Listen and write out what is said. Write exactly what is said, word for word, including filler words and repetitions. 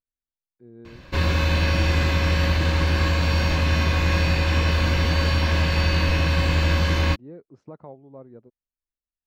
diye ıslak havlular ya da